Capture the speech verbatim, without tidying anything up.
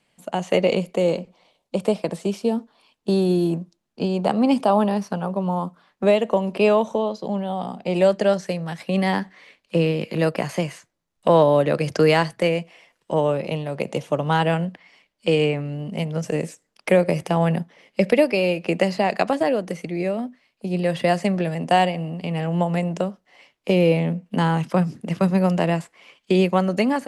hacer este, este ejercicio y, y también está bueno eso, ¿no? Como ver con qué ojos uno, el otro se imagina eh, lo que haces o lo que estudiaste o en lo que te formaron. Em, entonces, creo que está bueno. Espero que, que te haya, capaz algo te sirvió y lo llegas a implementar en, en algún momento. Eh, nada, después, después me contarás. Y cuando tengas